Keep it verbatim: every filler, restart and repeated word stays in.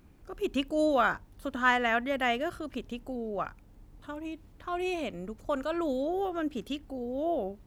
ก็ผิดที่กูอ่ะสุดท้ายแล้วใดๆก็คือผิดที่กูอ่ะเท่าที่เท่าที่เห็นทุกคนก็รู้ว่ามันผิดที่กู